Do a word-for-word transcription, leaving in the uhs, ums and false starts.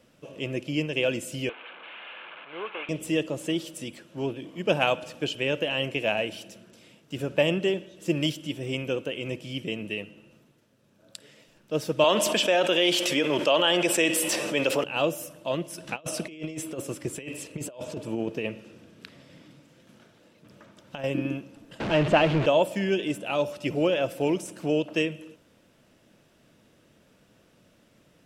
Energien realisiert. Nur gegen ca. sechzig wurde überhaupt Beschwerde eingereicht. Die Verbände sind nicht die Verhinderer der Energiewende. Das Verbandsbeschwerderecht wird nur dann eingesetzt, wenn davon aus, auszugehen ist, dass das Gesetz missachtet wurde. Ein, ein Zeichen dafür ist auch die hohe Erfolgsquote